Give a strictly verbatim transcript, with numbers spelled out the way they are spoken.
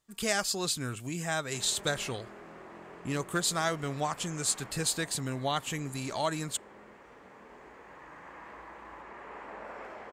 Podcast listeners, we have a special. You know, Chris and I have been watching the statistics and been watching the audience